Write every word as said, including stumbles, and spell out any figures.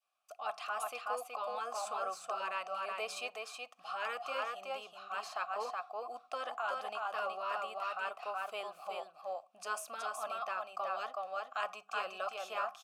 अठासी को कमल स्वरूपद्वारा निर्देशित भारतीय हिंदी भाषाको उत्तर आधुनिकतावादी धारको फिल्म हो, जसमा अनिता कंवर, आदित्य लखिया,